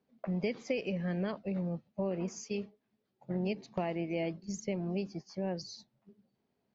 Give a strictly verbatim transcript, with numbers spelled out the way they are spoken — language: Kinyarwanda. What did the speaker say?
ndetse ihana uyu mupolisi ku myitwarire yagize muri iki kibazo